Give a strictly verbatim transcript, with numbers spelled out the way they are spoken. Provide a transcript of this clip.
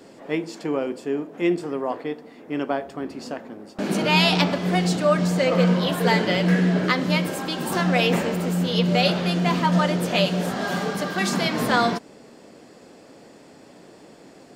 H two O two into the rocket in about twenty seconds. Today at the Prince George Circuit in East London, I'm here to speak to some racers to see if they think they have what it takes to push themselves